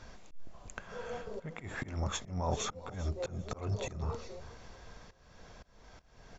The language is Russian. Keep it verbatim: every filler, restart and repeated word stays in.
в каких фильмах снимался квентин тарантино